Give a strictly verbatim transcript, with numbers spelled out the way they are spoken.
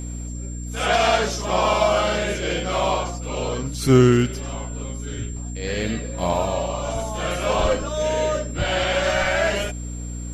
Zerstreut in Ost und Süd, im Osten und